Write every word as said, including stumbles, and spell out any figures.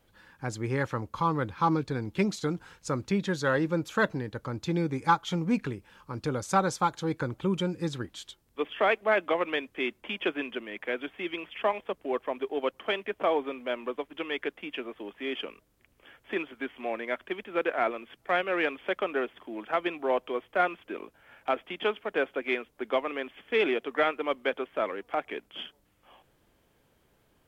As we hear from Conrad Hamilton in Kingston, some teachers are even threatening to continue the action weekly until a satisfactory conclusion is reached. The strike by government-paid teachers in Jamaica is receiving strong support from the over twenty thousand members of the Jamaica Teachers Association. Since this morning, activities at the island's primary and secondary schools have been brought to a standstill as teachers protest against the government's failure to grant them a better salary package.